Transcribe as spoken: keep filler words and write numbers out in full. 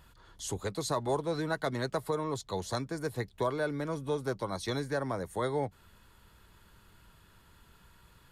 Sujetos a bordo de una camioneta fueron los causantes de efectuarle al menos dos detonaciones de arma de fuego.